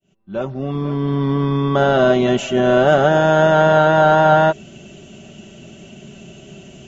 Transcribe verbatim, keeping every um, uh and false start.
لهم ما يشاءون